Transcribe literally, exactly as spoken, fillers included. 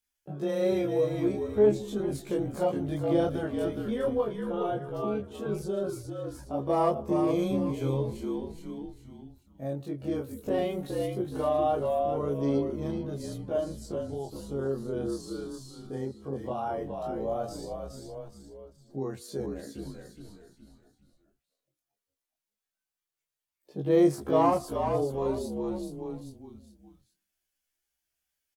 day when we Christians can come together to hear what God teaches us about the angels and to give thanks to God for the indispensable service they provide to us poor sinners. Today's gospel was